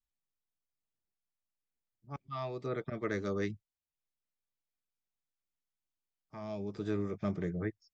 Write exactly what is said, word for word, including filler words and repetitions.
हाँ हाँ, वो तो रखना पड़ेगा भाई। हाँ वो तो जरूर रखना पड़ेगा भाई।